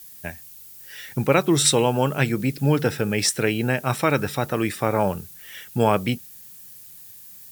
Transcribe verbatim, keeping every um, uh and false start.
Împăratul Solomon a iubit multe femei străine afară de fata lui Faraon, Moabit,